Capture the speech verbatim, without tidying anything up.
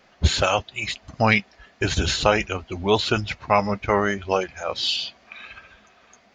Southeast Point is the site of the Wilsons Promontory Lighthouse.